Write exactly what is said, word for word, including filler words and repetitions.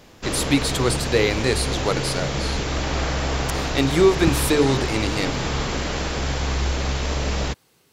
It speaks to us today, and this is what it says. And you have been filled in him.